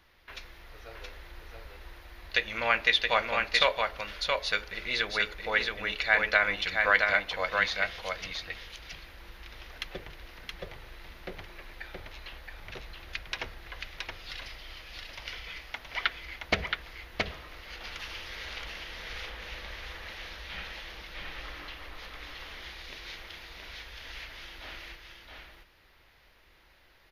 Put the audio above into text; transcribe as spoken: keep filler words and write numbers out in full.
that you mine this pipe on top, pipe on top, so it is a weak so point, and you can damage and break that quite easily. Quite easily.